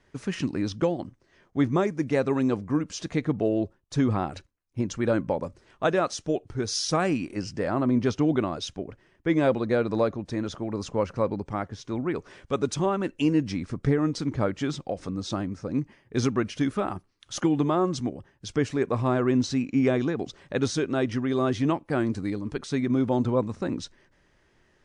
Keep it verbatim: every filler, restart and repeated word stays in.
efficiently is gone. We've made the gathering of groups to kick a ball too hard. Hence, we don't bother. I doubt sport per se is down. I mean, just organised sport. Being able to go to the local tennis court or the squash club or the park is still real. But the time and energy for parents and coaches, often the same thing, is a bridge too far. School demands more, especially at the higher N C E A levels. At a certain age, you realise you're not going to the Olympics, so you move on to other things.